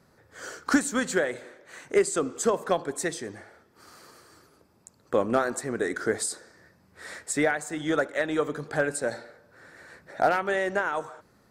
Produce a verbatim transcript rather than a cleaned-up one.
Chris Ridgway is some tough competition, but I'm not intimidated, Chris. See, I see you like any other competitor, and I'm here now